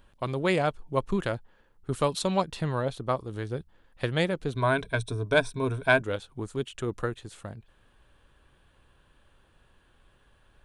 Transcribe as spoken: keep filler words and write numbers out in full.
On the way up, Waputa, who felt somewhat timorous about the visit, had made up his mind as to the best mode of address with which to approach his friend.